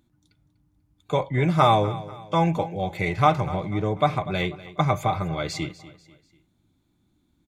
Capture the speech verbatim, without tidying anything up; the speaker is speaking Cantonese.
各院校、當局和其他同學遇到不合理、不合法行為時